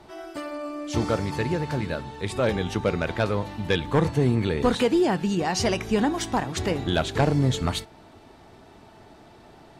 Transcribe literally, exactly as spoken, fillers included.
Su carnicería de calidad está en el supermercado del Corte Inglés. Porque día a día seleccionamos para usted las carnes más